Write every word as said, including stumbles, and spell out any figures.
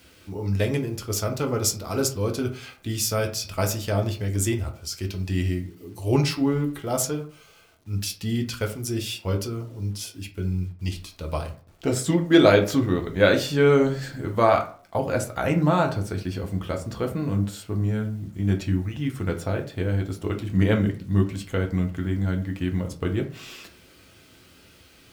um Längen interessanter, weil das sind alles Leute, die ich seit dreißig Jahren nicht mehr gesehen habe. Es geht um die Grundschulklasse und die treffen sich heute und ich bin nicht dabei. Das tut mir leid zu hören. Ja, ich äh, war auch erst einmal tatsächlich auf dem Klassentreffen und bei mir in der Theorie von der Zeit her hätte es deutlich mehr Möglichkeiten und Gelegenheiten gegeben als bei dir.